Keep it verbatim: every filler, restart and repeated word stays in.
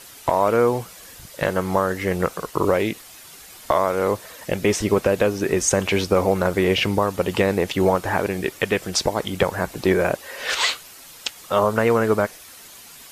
auto and a margin right auto, and basically what that does is centers the whole navigation bar. But again, if you want to have it in a different spot, you don't have to do that. Um, now you want to go back